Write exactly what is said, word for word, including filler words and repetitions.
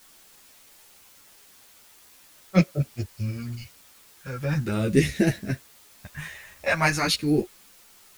Hum, é verdade. É, mas acho que o,